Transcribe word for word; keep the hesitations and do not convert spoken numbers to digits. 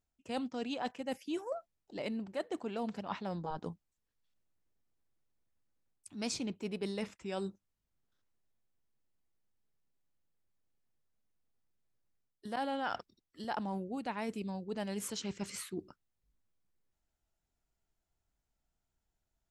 كام طريقة كده فيهم، لأن بجد كلهم كانوا أحلى من بعضهم. ماشي، نبتدي بالليفت يلا. لا لا لا لا، موجود عادي، موجود، أنا لسه شايفاه في السوق.